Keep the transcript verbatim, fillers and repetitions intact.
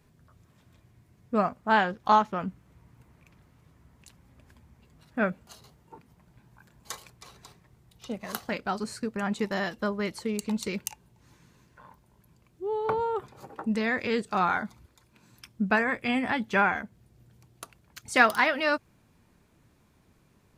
Well, that is awesome. Here. Should have got a plate, but I'll just scoop it onto the, the lid so you can see. Woo! There is our butter in a jar. So I don't know if